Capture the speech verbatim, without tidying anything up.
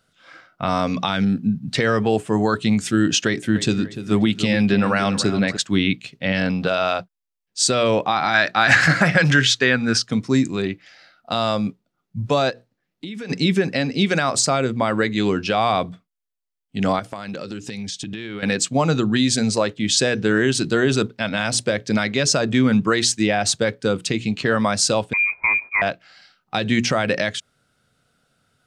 Um, I'm terrible for working through straight through to the to the weekend and around to the next week. And uh, so I, I I understand this completely. Um, but even even and even outside of my regular job, you know, I find other things to do. And it's one of the reasons, like you said, there is there is a, an aspect, and I guess I do embrace the aspect of taking care of myself, that I do try to exercise